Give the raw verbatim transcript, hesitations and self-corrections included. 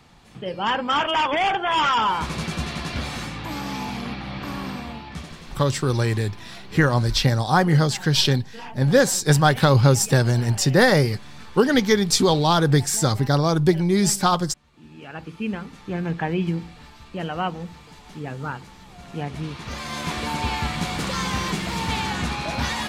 ¡Te va a armar la gorda! Coach Related here on the channel. I'm your host, Christian, and this is my co-host, Devin. And today, we're going to get into a lot of big stuff. We got a lot of big news topics. Y a la piscina, y al mercadillo, y al lavabo, y al bar, y allí.